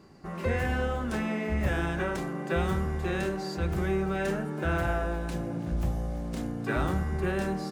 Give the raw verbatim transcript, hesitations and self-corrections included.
Kill me and I don't disagree with that. Don't disagree.